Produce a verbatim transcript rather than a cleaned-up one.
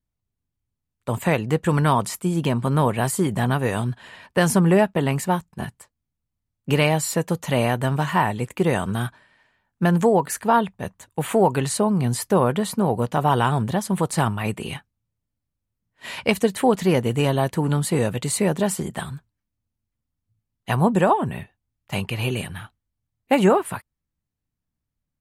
De följde promenadstigen på norra sidan av ön, den som löper längs vattnet. Gräset och träden var härligt gröna, men vågskvalpet och fågelsången stördes något av alla andra som fått samma idé. Efter två tredjedelar tog de sig över till södra sidan. Jag mår bra nu, tänker Helena. Jag gör faktiskt.